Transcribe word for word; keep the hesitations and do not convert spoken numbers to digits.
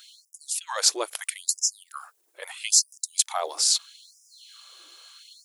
Thoris left the castle center and hastened to his palace.